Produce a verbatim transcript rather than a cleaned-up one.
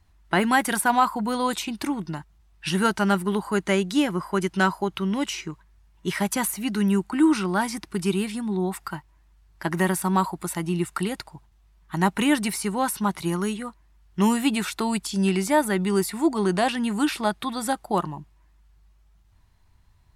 Поймать росомаху было очень трудно. Живет она в глухой тайге, выходит на охоту ночью, и хотя с виду неуклюже, лазит по деревьям ловко. Когда росомаху посадили в клетку, она прежде всего осмотрела ее, но, увидев, что уйти нельзя, забилась в угол и даже не вышла оттуда за кормом.